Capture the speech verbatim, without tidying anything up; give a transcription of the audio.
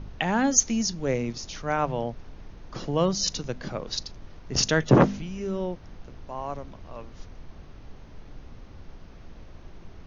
as these waves travel close to the coast, they start to feel the bottom of